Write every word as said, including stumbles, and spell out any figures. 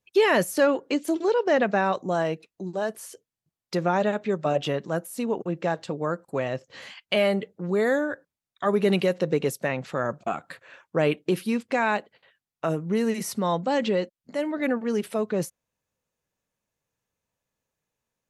Yeah, so it's a little bit about like, let's divide up your budget. Let's see what we've got to work with. And where are we going to get the biggest bang for our buck, right? If you've got a really small budget, then we're going to really focus